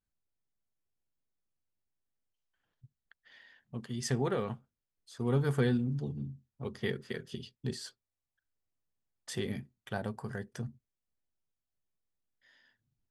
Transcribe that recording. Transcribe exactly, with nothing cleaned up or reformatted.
Ok, seguro. Seguro que fue el... boom. Ok, ok, ok, listo. Sí, claro, correcto.